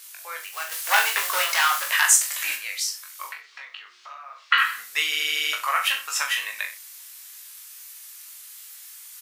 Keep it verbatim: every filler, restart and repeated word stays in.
poorly? Why, why have we been going down the past few years? Okay, thank you. Uh, the corruption perception index